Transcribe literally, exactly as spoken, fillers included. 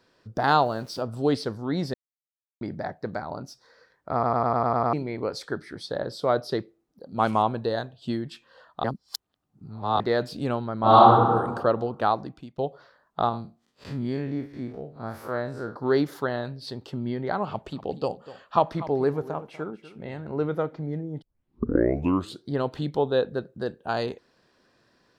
balance, a voice of reason, me back to balance, uh, me what Scripture says. So I'd say my mom and dad, huge. Um, my dad's, you know, my mom were incredible, godly people. Um, community people, my friends are great friends and community. I don't know how people don't, how people live without church, man, and live without community. Well, there's, you know, people that, that, that I